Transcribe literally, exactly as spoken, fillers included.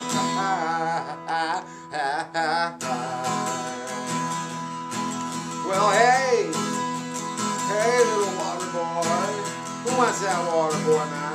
Well, hey, hey, little water boy. Who wants that water boy, man?